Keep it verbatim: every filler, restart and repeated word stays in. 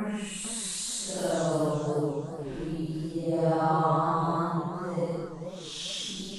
So beyond the